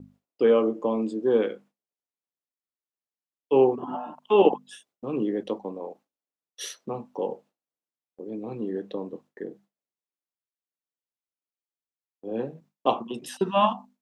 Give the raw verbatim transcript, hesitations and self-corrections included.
とやる感じでと、と、何入れたかな。なんか、あれ何入れたんだっけ？え、あ、三つ葉？